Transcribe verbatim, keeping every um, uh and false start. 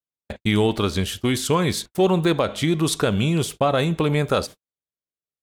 e outras instituições, foram debatidos caminhos para a implementação